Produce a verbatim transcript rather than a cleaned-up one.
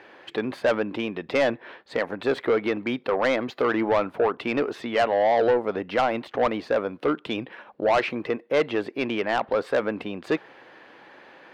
seventeen to ten. San Francisco again beat the Rams thirty-one fourteen. It was Seattle all over the Giants twenty-seven thirteen. Washington edges Indianapolis seventeen six.